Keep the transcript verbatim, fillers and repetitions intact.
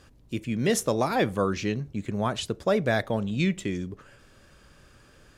If you missed the live version, you can watch the playback on YouTube.